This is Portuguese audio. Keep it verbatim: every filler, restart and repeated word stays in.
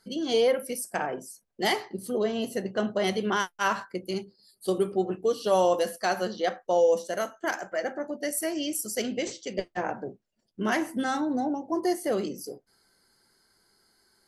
dinheiro fiscais, né? Influência de campanha de marketing sobre o público jovem, as casas de aposta, era para era para acontecer isso, ser investigado. Mas não, não, não aconteceu isso.